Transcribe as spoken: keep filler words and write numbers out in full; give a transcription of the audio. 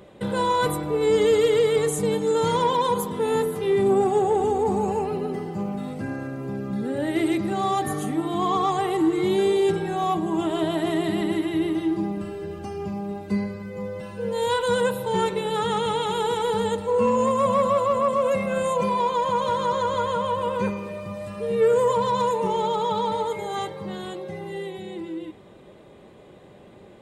God's peace in love's perfume. May God's joy lead your way. Never forget who you are. You are all that can be.